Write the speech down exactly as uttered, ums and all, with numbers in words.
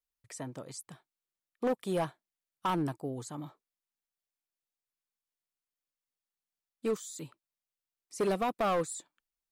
yhdeksäntoista. Lukija Anna Kuusamo. Jussi. Sillä vapaus